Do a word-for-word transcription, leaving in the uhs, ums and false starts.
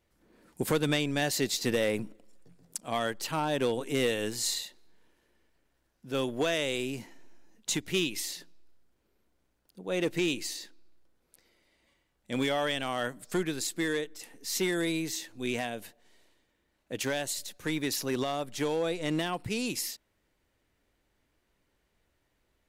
Well, for the main message today, our title is The Way to Peace. The Way to Peace. And we are in our Fruit of the Spirit series. We have addressed previously love, joy, and now peace.